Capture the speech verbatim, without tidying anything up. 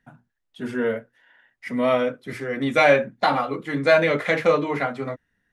就是什么，就是你在大马路，就你在那个开车的路上就能。